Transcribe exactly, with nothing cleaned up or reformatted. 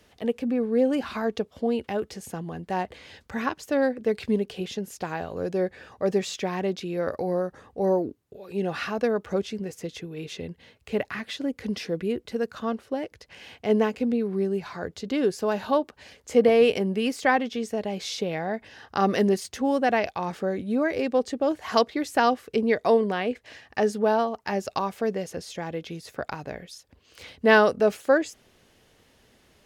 And it can be really hard to point out to someone that perhaps their their communication style or their or their strategy or or or you know how they're approaching the situation could actually contribute to the conflict, and that can be really hard to do. So I hope today in these strategies that I share um, and this tool that I offer, you are able to both help yourself in your own life as well as offer this as strategies for others. Now, the first